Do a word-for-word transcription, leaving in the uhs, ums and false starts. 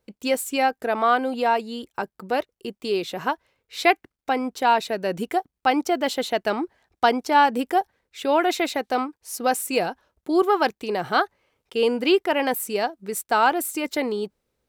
इत्यस्य क्रमानुयायी अक्बर् इत्येषः षट्पञ्चाशदधिक पञ्चदशशतं पञ्चाधिक षोडशशतं स्वस्य पूर्ववर्तिनः केन्द्रीकरणस्य विस्तारस्य च नीत्याः